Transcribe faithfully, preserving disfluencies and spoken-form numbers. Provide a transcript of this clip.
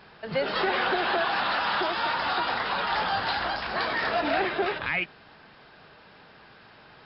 This I